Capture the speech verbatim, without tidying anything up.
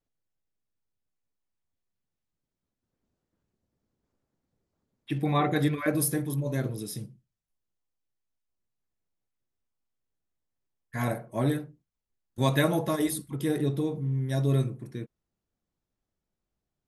Tipo uma Arca de Noé dos tempos modernos, assim. Cara, olha, vou até anotar isso porque eu tô me adorando por ter.